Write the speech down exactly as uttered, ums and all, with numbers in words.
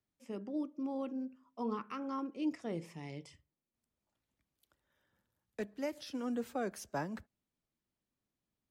Verbotmoden unter anderem in Krefeld. Et Blättchen und de Volksbank